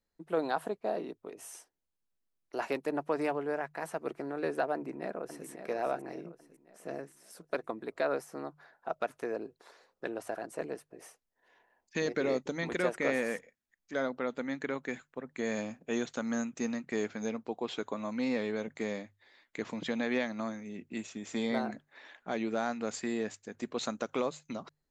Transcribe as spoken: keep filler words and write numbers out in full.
ejemplo, en África, y pues la gente no podía volver a casa porque no les daban dinero, o sea, se quedaban ahí. O sea, es súper complicado esto, ¿no? Aparte del, de los aranceles, pues, Sí, pero eh, también creo muchas cosas. que, claro, pero también creo que es porque ellos también tienen que defender un poco su economía y ver que, que funcione bien, ¿no? Y, y si siguen Claro, ayudando así, este tipo Santa Claus, ¿no?